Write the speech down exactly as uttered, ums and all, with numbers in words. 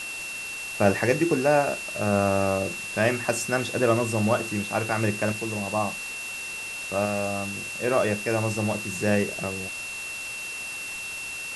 فالحاجات دي كلها آه فاهم، حاسس ان انا مش قادر انظم وقتي، مش عارف اعمل الكلام كله مع بعض. فا ايه رأيك كده انظم وقتي ازاي او